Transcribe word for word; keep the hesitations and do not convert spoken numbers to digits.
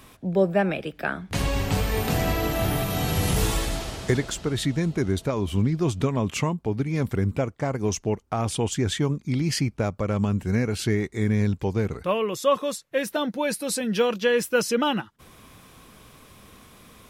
Voz de América. El expresidente de Estados Unidos, Donald Trump, podría enfrentar cargos por asociación ilícita para mantenerse en el poder. Todos los ojos están puestos en Georgia esta semana.